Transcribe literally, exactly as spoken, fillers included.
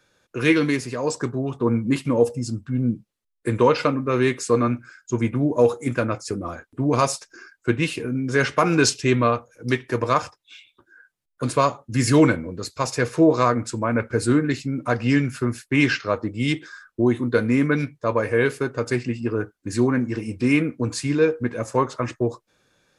regelmäßig ausgebucht und nicht nur auf diesen Bühnen in Deutschland unterwegs, sondern so wie du auch international. Du hast für dich ein sehr spannendes Thema mitgebracht, und zwar Visionen. Und das passt hervorragend zu meiner persönlichen agilen fünf B Strategie, wo ich Unternehmen dabei helfe, tatsächlich ihre Visionen, ihre Ideen und Ziele mit Erfolgsanspruch